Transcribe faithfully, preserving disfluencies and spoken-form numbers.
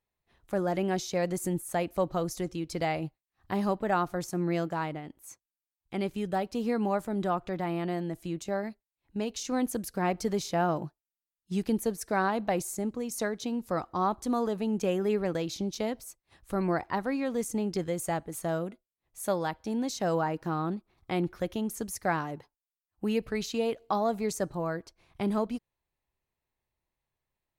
for letting us share this insightful post with you today. I hope it offers some real guidance. And if you'd like to hear more from Doctor Diana in the future, make sure and subscribe to the show. You can subscribe by simply searching for Optimal Living Daily Relationships from wherever you're listening to this episode, selecting the show icon, and clicking subscribe. We appreciate all of your support and hope you